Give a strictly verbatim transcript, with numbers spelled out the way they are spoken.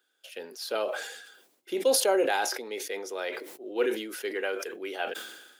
So people started asking me things like, what have you figured out that we haven't